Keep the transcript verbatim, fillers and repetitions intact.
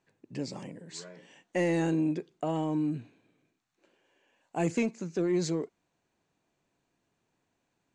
designers. Right. And um, I think that there is a